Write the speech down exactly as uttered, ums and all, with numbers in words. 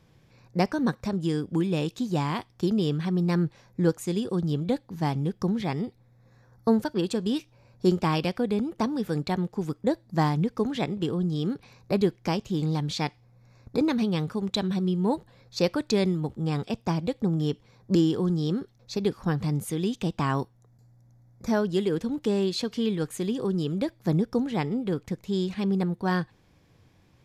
đã có mặt tham dự buổi lễ ký giả kỷ niệm hai mươi năm luật xử lý ô nhiễm đất và nước cống rãnh. Ông phát biểu cho biết, hiện tại đã có đến tám mươi phần trăm khu vực đất và nước cống rãnh bị ô nhiễm đã được cải thiện làm sạch. Đến năm hai không hai mốt, sẽ có trên một nghìn hectare đất nông nghiệp bị ô nhiễm sẽ được hoàn thành xử lý cải tạo. Theo dữ liệu thống kê, sau khi luật xử lý ô nhiễm đất và nước cống rãnh được thực thi hai mươi năm qua,